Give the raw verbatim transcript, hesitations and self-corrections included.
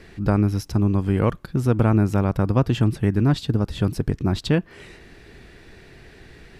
Dane ze stanu Nowy Jork zebrane za lata dwa tysiące jedenaście do dwa tysiące piętnaście